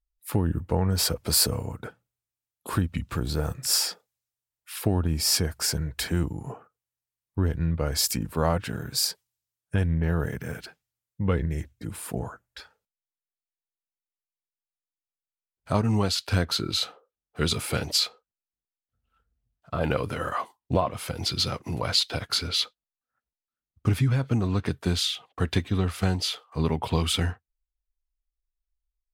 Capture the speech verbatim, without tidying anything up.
For your bonus episode, Creepy presents forty-six and two, written by Steve Rogers and narrated by Nate Dufort. Out in West Texas, there's a fence. I know there are a lot of fences out in West Texas. But if you happen to look at this particular fence a little closer,